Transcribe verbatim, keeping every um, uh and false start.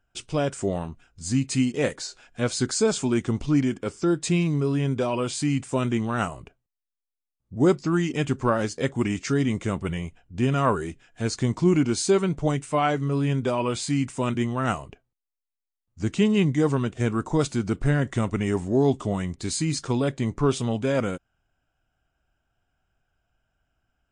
platform, Z T X, have successfully completed a thirteen million dollars seed funding round. Web three enterprise equity trading company, Denari, has concluded a seven point five million dollars seed funding round. The Kenyan government had requested the parent company of WorldCoin to cease collecting personal data